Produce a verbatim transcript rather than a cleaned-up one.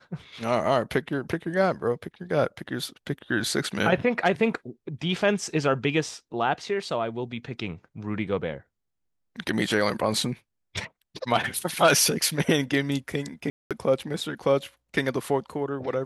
All right, all right, pick your pick your guy, bro. Pick your guy. Pick your pick your six I man. think I think defense is our biggest lapse here, so I will be picking Rudy Gobert. Give me Jalen Brunson. For my for my six man. Give me King King of the Clutch, Mister Clutch, King of the fourth quarter, whatever.